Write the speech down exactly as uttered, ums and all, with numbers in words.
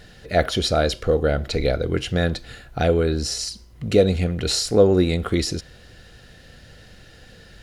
exercise program together, which meant I was getting him to slowly increase his